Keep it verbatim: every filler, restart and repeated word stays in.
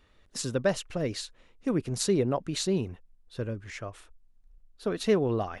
"This is the best place. Here we can see and not be seen," said Ergushov. "So it's here we'll lie,"